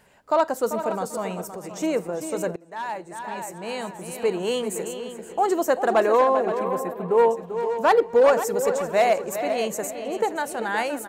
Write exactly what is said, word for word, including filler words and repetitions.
Coloca suas informações positivas, suas habilidades, conhecimentos, experiências, onde você trabalhou, o que você estudou. Vale pôr, se você tiver, experiências internacionais